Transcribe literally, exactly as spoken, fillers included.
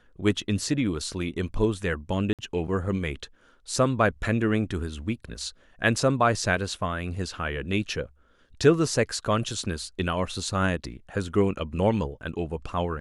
which insidiously impose their bondage over her mate, some by pandering to his weakness, and some by satisfying his higher nature, till the sex consciousness in our society has grown abnormal and overpowering.